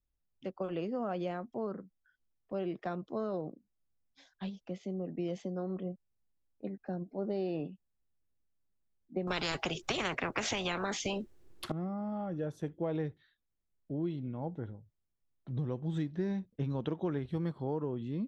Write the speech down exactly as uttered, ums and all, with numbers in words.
de colegio allá por, por el campo, ay, que se me olvide ese nombre, el campo de, de María Cristina, creo que se llama así. Ah, ya sé cuál es. Uy, no, pero no lo pusiste en otro colegio mejor, oye.